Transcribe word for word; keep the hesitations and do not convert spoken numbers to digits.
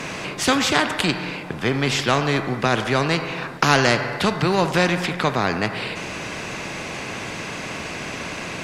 Sąsiadki wymyślonej, ubarwionej, ale to było weryfikowalne.